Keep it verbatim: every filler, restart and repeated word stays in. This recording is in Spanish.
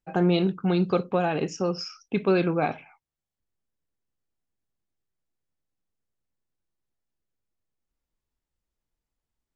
también como incorporar esos tipos de lugar.